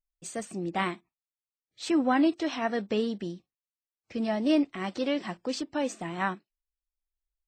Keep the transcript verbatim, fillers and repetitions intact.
있었습니다. She wanted to have a baby. 그녀는 아기를 갖고 싶어 했어요.